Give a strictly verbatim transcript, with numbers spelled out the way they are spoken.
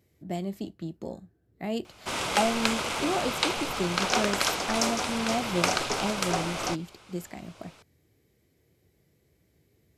benefit people, right? And you know, it's interesting because I have never ever received this kind of question.